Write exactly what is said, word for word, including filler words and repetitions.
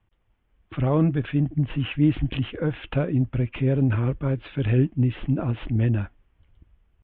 Frauen befinden sich wesentlich öfter in prekären Arbeitsverhältnissen als Männer.